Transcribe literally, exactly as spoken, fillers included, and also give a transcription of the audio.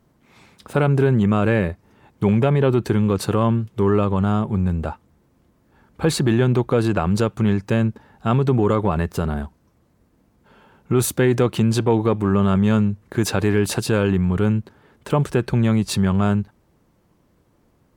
사람들은 이 말에 농담이라도 들은 것처럼 놀라거나 웃는다. 팔십일 년도까지 남자뿐일 땐 아무도 뭐라고 안 했잖아요. 루스 베이더 긴즈버그가 물러나면 그 자리를 차지할 인물은 트럼프 대통령이 지명한